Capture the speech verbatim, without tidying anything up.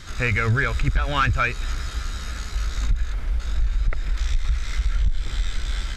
There you go, reel. Keep that line tight.